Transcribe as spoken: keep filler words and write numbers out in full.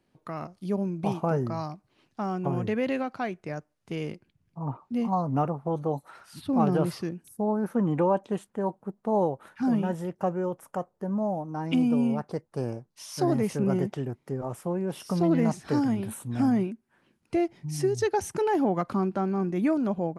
か フォービー とはい。か、あの、はい。レベルが書いてあって、あ、で、あ、なるほど。そうあ、じゃあ、そなんです。そういうふうに色分けしておくと、同はい。じ壁を使っても難え易度をー、分けてそう練習がでですね。きるっていう、あ、そういう仕組みにそうです。なっているんではい。すね。はい。で、うん。数字が少ない方が簡単なんで、よんの方